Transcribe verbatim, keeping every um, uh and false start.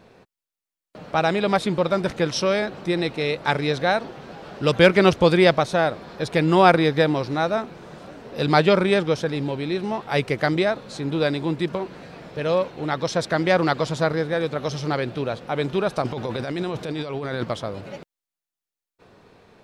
Para mí lo más importante es que el P S O E tiene que arriesgar. Lo peor que nos podría pasar es que no arriesguemos nada. El mayor riesgo es el inmovilismo, hay que cambiar, sin duda de ningún tipo, pero una cosa es cambiar, una cosa es arriesgar y otra cosa son aventuras. Aventuras tampoco, que también hemos tenido algunas en el pasado.